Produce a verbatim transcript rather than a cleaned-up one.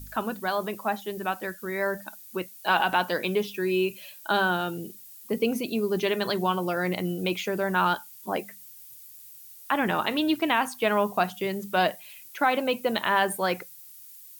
come with relevant questions about their career, with uh, about their industry, um, the things that you legitimately want to learn, and make sure they're not like, I don't know. I mean, you can ask general questions, but try to make them as like